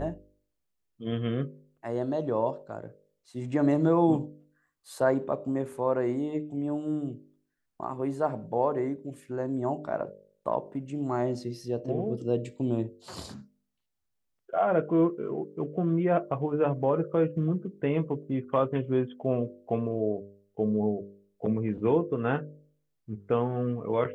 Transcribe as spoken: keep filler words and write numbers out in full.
né? Uhum. Aí é melhor, cara. Esses dias mesmo eu saí pra comer fora aí, comi um, um arroz arbóreo aí com filé mignon, cara. Top demais. Não sei se você já teve Pô, oportunidade de comer. cara, eu, eu, eu comia arroz arbóreo faz muito tempo, que fazem às vezes com, como, como, como risoto, né? Então, eu acho